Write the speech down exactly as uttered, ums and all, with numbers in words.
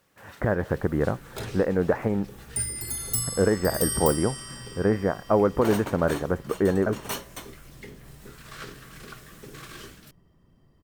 كارثة كبيرة، لأنه دحين رجع البوليو، رجع أو البوليو لسه ما رجع بس يعني